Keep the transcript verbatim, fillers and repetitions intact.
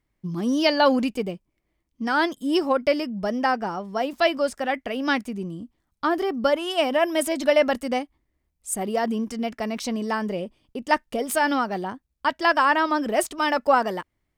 ಮೈಯೆಲ್ಲ ಉರಿತಿದೆ! ನಾನ್ ಈ ಹೋಟೆಲಿಗ್ ಬಂದಾಗ ವೈ-ಫೈಗೋಸ್ಕರ ಟ್ರೈ ಮಾಡ್ತಿದೀನಿ, ಆದ್ರೆ ಬರೀ ಎರರ್ ಮೆಸೇಜ್‌ಗಳೇ ಬರ್ತಿದೆ. ಸರ್ಯಾದ್ ಇಂಟರ್ನೆಟ್ ಕನೆಕ್ಷನ್ ಇಲ್ಲಾಂದ್ರೆ ಇತ್ಲಾಗ್ ಕೆಲ್ಸನೂ ಆಗಲ್ಲ ಅತ್ಲಾಗ್ ಆರಾಮಾಗ್ ರೆಸ್ಟ್ ಮಾಡಕ್ಕೂ ಆಗಲ್ಲ.